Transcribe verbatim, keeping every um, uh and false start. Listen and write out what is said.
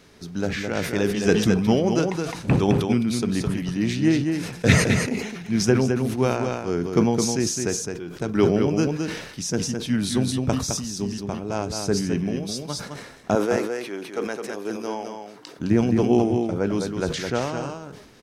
Blacha fait la bise à tout le monde, donc nous, nous sommes les privilégiés. Nous allons pouvoir euh, commencer cette table ronde qui s'intitule Zombies par-ci, zombies par-là, salut les monstres, avec euh, comme intervenant Leandro Avalos Blacha,